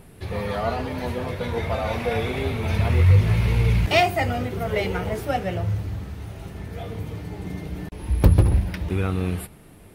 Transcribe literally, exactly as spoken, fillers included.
Eh, ahora mismo yo no tengo para dónde ir, ni nadie que me ayude. Ese no es mi problema, resuélvelo. Estoy mirando